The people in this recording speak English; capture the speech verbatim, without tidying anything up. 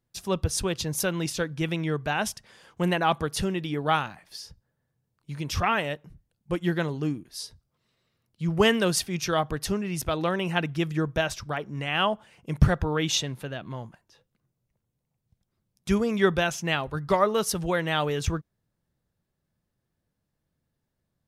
flip a switch and suddenly start giving your best when that opportunity arrives. You can try it, but you're going to lose. You win those future opportunities by learning how to give your best right now in preparation for that moment. Doing your best now, regardless of where now is,